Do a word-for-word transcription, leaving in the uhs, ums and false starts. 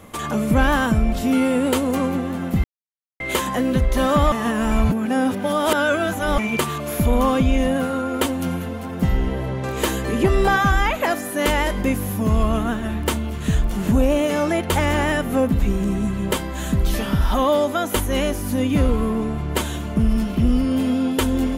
around you, and the door of horrors wait for you. You might have said before, will it ever be? Jehovah says to you,